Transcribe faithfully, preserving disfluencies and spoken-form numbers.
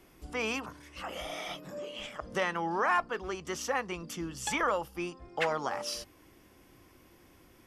feet, then rapidly descending to zero feet or less.